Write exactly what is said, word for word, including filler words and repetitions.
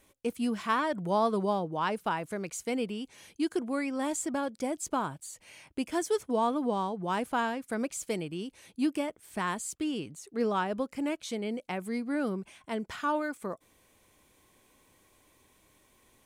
If you had wall-to-wall Wi-Fi from Xfinity, you could worry less about dead spots. Because with wall-to-wall Wi-Fi from Xfinity, you get fast speeds, reliable connection in every room, and power for